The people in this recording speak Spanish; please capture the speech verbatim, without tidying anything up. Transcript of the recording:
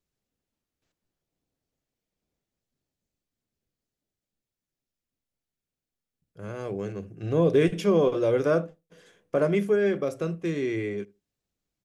Ah, bueno. No, de hecho, la verdad, para mí fue bastante